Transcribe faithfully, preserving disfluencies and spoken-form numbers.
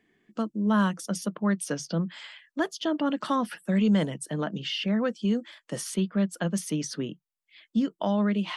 but lacks a support system, let's jump on a call for thirty minutes and let me share with you the secrets of a C-suite. You already